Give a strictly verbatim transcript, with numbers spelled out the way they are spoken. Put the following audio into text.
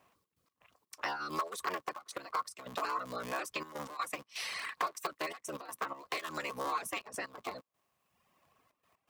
Mä uskon, että kaksituhattakaksikymmentä tulee olemaan myöskin mun vuosi. kaksituhattayhdeksäntoista on ollut elämäni vuosi ja sen takia